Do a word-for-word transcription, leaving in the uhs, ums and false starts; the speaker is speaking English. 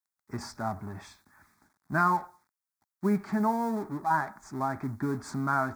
established. Now, we can all act like a good Samaritan